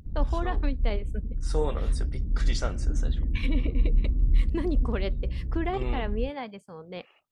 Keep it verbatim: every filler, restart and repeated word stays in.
とホラーみたいですね。そうなんですよ。びっくりしたんですよ、最初。何これって。暗いから見えないですもんね。